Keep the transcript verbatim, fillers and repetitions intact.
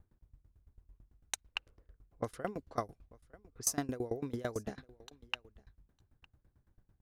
Wɔfrɛ me Kwaw, ɛsiane dɛ wɔwoo me Yawda.